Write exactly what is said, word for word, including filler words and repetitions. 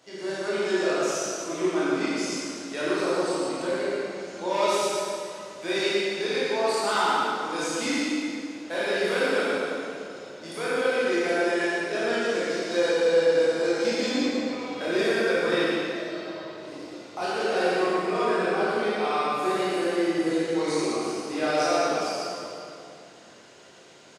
It's very dangerous for human beings. They are not supposed to be taken because they really cause harm to the skin and eventually, eventually they can damage the, the, the kidney and even the brain. Actually, I don't know that the mercury are very, very, very poisonous. They are